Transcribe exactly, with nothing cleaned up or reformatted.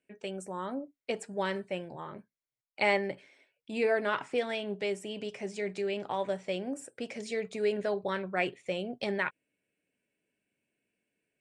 things long, it's one thing long. And you're not feeling busy because you're doing all the things, because you're doing the one right thing in that